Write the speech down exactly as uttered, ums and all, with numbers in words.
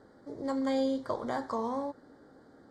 Năm nay cậu đã có